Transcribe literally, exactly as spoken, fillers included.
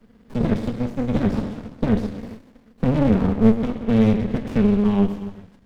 of